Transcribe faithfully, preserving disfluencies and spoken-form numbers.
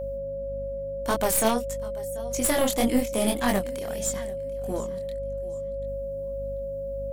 Papa Salt, sisarusten yhteinen adoptioisä, kuollut.